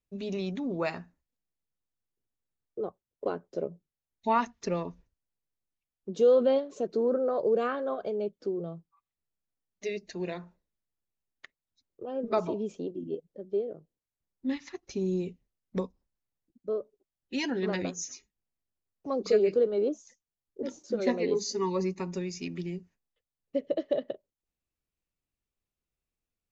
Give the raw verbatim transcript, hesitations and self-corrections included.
Billy due, No, quattro. quattro, Giove, Saturno, Urano e Nettuno. addirittura. Ma Vabbè, visi- visibili, davvero? ma infatti, boh, Boh, io non li ho mai vabbè. visti. Mi Manco sa io, che, tu li hai mai visti? no, mi Nessuno li ha sa mai che non visti. sono così tanto visibili.